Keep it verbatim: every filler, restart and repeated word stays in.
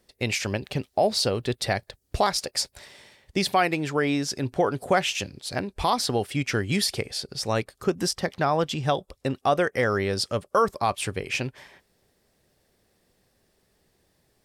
instrument can also detect plastics. These findings raise important questions and possible future use cases, like could this technology help in other areas of Earth observation